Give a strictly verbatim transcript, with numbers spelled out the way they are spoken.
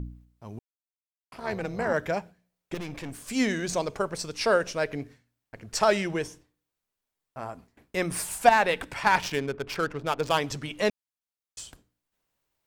Now, time in America getting confused on the purpose of the church, and I can I can tell you with uh, emphatic passion that the church was not designed to be any.